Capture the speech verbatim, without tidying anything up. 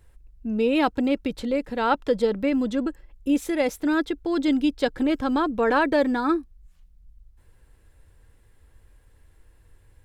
में अपने पिछले खराब तजरबे मूजब इस रेस्तरां च भोजन गी चक्खने थमां बड़ा डरना आं।